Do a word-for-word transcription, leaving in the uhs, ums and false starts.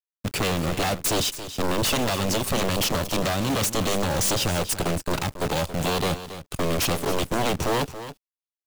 Köln und Leipzig. In München waren so viele Menschen auf den Beinen, dass die Demo aus Sicherheitsgründen abgebrochen wurde. Grünen-Chef Unik Muripur: